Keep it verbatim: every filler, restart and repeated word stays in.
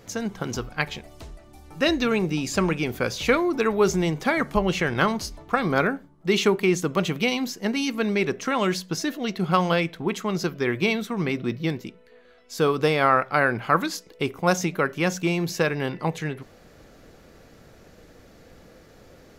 and tons of action. Then during the Summer Game Fest show, there was an entire publisher announced, Prime Matter. They showcased a bunch of games, and they even made a trailer specifically to highlight which ones of their games were made with Unity. So they are Iron Harvest, a classic R T S game set in an alternate